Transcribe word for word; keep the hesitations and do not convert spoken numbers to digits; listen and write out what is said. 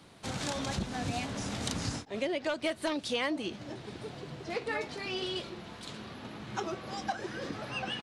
don't know much about accents. I'm gonna go get some candy. Trick or treat!